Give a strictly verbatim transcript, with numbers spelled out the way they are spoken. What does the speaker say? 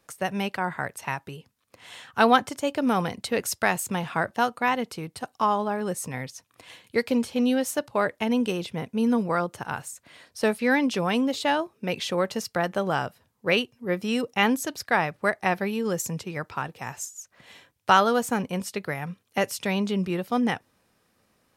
that make our hearts happy. I want to take a moment to express my heartfelt gratitude to all our listeners. Your continuous support and engagement mean the world to us. So if you're enjoying the show, make sure to spread the love. Rate, review, and subscribe wherever you listen to your podcasts. Follow us on Instagram at Strange and Beautiful Network.